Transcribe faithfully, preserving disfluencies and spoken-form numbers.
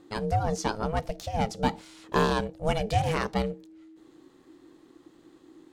I'm doing something. I'm with the kids. But um, when it did happen,